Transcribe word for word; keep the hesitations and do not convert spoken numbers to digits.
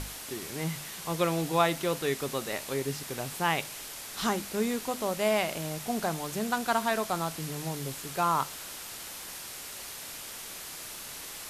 というね、まあ、これもご愛嬌ということでお許しください。はい、ということで、えー、今回も前段から入ろうかなというふうに思うんですが、